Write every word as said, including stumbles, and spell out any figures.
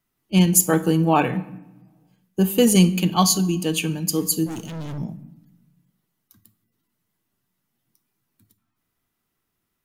and sparkling water. The fizzing can also be detrimental to the enamel.